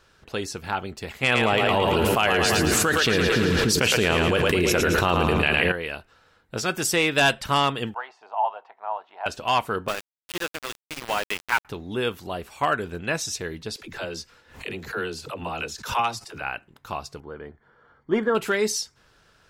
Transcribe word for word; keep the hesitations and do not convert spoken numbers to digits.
place of having to hand light all of the fires through friction, especially on wet days that are common in that area. That's not to say that Tom embraces all that technology has to offer, but he doesn't really see why they have to live life harder than necessary just because it incurs a modest cost to that cost of living. Leave no trace.